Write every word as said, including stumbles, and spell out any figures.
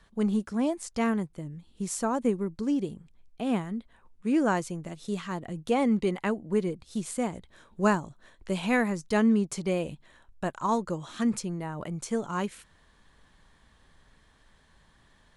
When he glanced down at them, he saw they were bleeding, and, realizing that he had again been outwitted, he said, "Well, the hare has done me today, but I'll go hunting now until I f